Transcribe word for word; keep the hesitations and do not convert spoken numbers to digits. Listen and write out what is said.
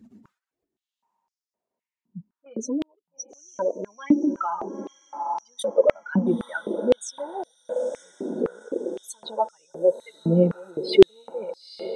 で、その、そこにあの名前とか、住所とかが書いてあるので、それを、えっと、参照係が持ってる名簿に手動で